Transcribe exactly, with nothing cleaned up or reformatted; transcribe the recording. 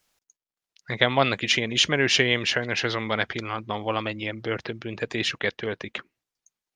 Nekem vannak is ilyen ismerőseim, sajnos azonban e pillanatban valamennyien börtönbüntetésüket töltik.